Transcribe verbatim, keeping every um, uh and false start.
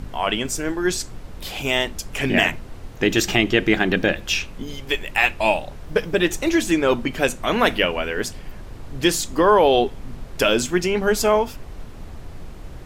audience members can't connect. Yeah. They just can't get behind a bitch. At all. But but it's interesting, though, because unlike Gale Weathers, this girl does redeem herself.